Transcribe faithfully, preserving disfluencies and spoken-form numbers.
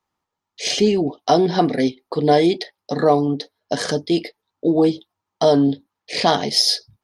Lliw yng Nghymru gwneud rownd ychydig wy yn llaes.